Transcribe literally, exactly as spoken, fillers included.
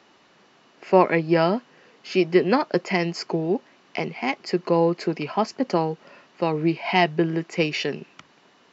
For a year, she did not attend school and had to go to the hospital for rehabilitation